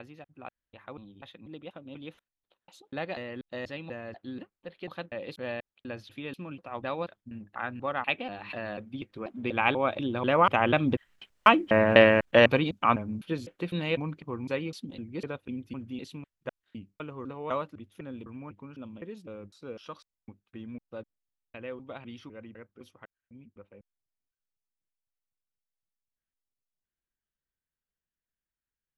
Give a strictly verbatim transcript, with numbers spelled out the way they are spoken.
العزيز عبد العزيز يحاول عشان اللي بيفهم اللي يفهم لجأ زي ما كده خد اسم في اسمه اللي بتاعه دوت عن عباره حاجه بيت بالعلوه اللي هو تعلم طريقه عن فريزتيف ان هي ممكن زي اسم الجسم كده في الامتحان دي اسمه اللي هو اللي هو دوت اللي بيدفن الهرمون يكون لما يفرز الشخص بيموت هلاقي بقى بيشوف غريب حاجات بس وحاجات ده فاهم.